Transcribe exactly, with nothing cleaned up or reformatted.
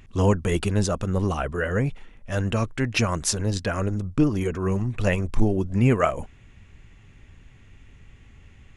Lord Bacon is up in the library, and Doctor Johnson is down in the billiard room playing pool with Nero.